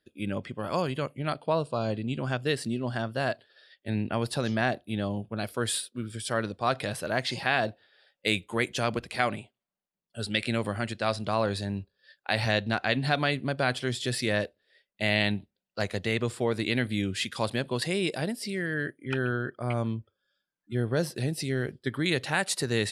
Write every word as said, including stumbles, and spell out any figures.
you know, people are, oh, you don't, you're not qualified and you don't have this and you don't have that. And I was telling Matt, you know, when I first we started the podcast, that I actually had a great job with the county. I was making over a hundred thousand dollars, and I had not, I didn't have my, my bachelor's just yet. And like a day before the interview, she calls me up, goes, hey, I didn't see your, your, um, your res, I didn't see your degree attached to this.